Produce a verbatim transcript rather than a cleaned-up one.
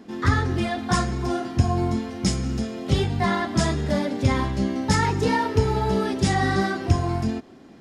Ambil pakurmu, kita bekerja, tak jemu-jemu.